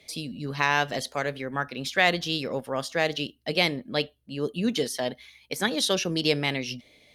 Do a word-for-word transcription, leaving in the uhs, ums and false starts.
you you have as part of your marketing strategy, your overall strategy. Again, like you you just said, it's not your social media manager's